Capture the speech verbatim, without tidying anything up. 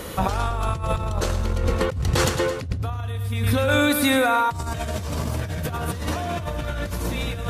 But if you close your eyes,